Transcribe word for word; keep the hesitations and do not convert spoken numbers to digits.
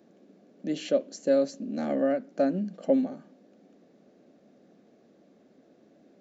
This shop sells Navratan Korma.